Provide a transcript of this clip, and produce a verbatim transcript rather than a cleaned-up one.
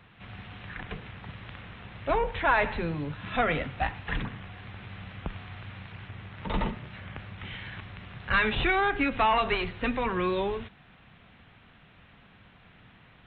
Don't try to hurry it back. I'm sure if you follow these simple rules,